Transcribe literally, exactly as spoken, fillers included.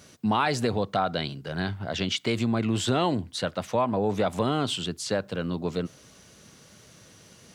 mais derrotada ainda, né? A gente teve uma ilusão, de certa forma, houve avanços, etcétera, no governo